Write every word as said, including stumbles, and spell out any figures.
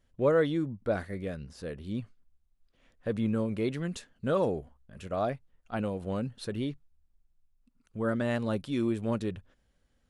"What are you back again?" said he. "Have you no engagement?" "No," answered I. "I know of one," said he, "where a man like you is wanted."